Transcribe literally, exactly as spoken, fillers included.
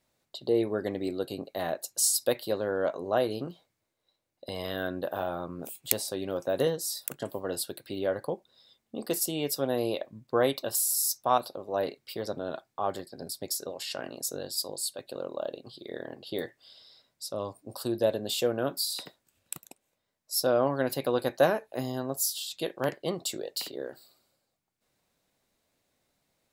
Today we're going to be looking at specular lighting, and um, just so you know what that is, we'll jump over to this Wikipedia article. You can see it's when a bright a spot of light appears on an object and it makes it a little shiny. So there's a little specular lighting here and here. So I'll include that in the show notes. So we're going to take a look at that, and let's just get right into it here.